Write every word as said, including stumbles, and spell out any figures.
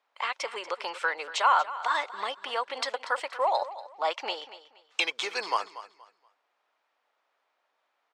Actively looking for a new job, but might be open to the perfect role, like me. In a given month,